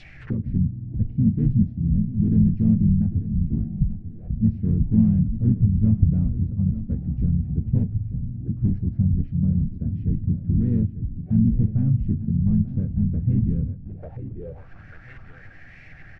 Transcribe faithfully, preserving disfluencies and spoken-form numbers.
construction, a key business unit within the Jardine Matheson Group. Mister O'Brien opens up about his unexpected journey to the top, the crucial transition moments that shaped his career, and the profound shifts in mindset and behavior.